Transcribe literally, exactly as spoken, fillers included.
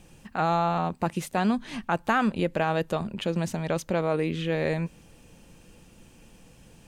Pakistanu. A tam je práve to, čo sme sa mi rozprávali, že